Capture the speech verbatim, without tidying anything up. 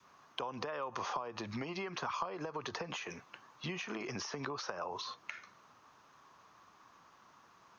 Don Dale provided medium to high-level detention, usually in single cells.